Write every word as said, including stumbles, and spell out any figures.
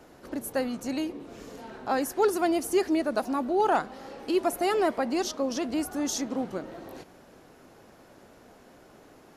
Представителей, использование всех методов набора и постоянная поддержка уже действующей группы.